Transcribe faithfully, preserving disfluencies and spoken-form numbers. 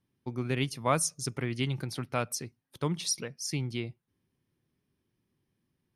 поблагодарить Вас за проведение консультаций, в том числе с Индией.